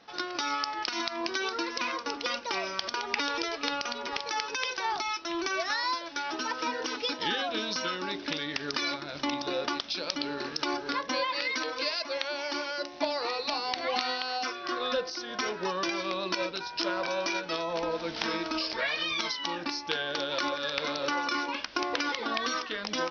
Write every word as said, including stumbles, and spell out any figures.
It is very clear why we love each other. We've been together for a long while. Let's see the world, let us travel in all the great traveler's footsteps. We can go